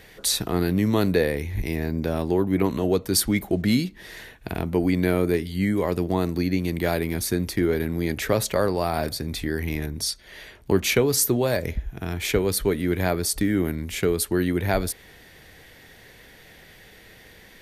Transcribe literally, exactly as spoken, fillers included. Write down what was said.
on a new Monday. And uh, Lord, we don't know what this week will be, uh, but we know that you are the one leading and guiding us into it, and we entrust our lives into your hands. Lord, show us the way. Uh, show us what you would have us do, and show us where you would have us